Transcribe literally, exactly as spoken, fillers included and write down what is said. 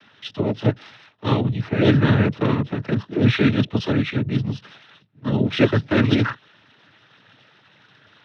что это а, уникально, это, это решение, спасающее бизнес. Но у всех остальных